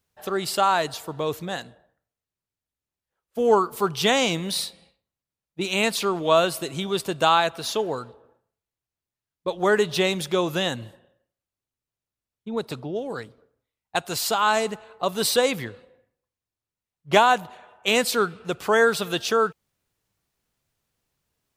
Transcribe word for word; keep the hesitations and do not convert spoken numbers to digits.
three sides for both men. For, for James, the answer was that he was to die at the sword. But where did James go then? He went to glory at the side of the Savior. God answered the prayers of the church